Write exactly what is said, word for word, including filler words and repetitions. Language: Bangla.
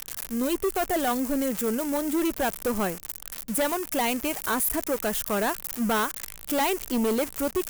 নৈতিকতা লঙ্ঘনের জন্য মঞ্জুরিপ্রাপ্ত হয়, যেমন ক্লায়েন্টের আস্থা প্রকাশ করা বা ক্লায়েন্ট ইমেলের প্রতিক্রিয়া